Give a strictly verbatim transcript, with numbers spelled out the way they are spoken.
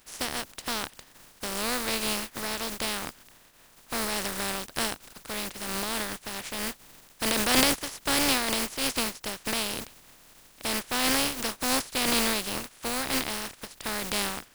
sat up taut, the lower rigging rattled down, or rather rattled up, according to the modern fashion, an abundance of spun yarn and seizing stuff made, and finally the whole standing rigging, fore and aft, was tarred down.